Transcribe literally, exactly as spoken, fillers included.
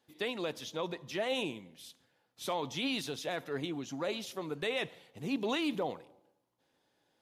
fifteen lets us know that James saw Jesus after he was raised from the dead, and he believed on him.